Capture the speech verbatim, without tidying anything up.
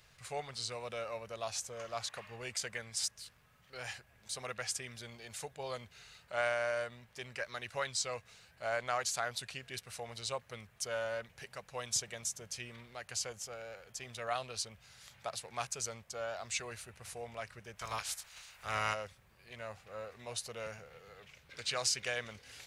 performances over the over the last uh, last couple of weeks against uh, some of the best teams in, in football, and um, didn't get many points. So uh, now it's time to keep these performances up and uh, pick up points against the team, like I said, uh, teams around us, and that's what matters. And uh, I'm sure if we perform like we did the last, uh, you know, uh, most of the uh, the Chelsea game and